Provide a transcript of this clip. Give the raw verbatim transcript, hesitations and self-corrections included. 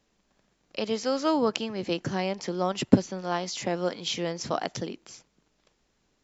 it is also working with a client to launch personalised travel insurance for athletes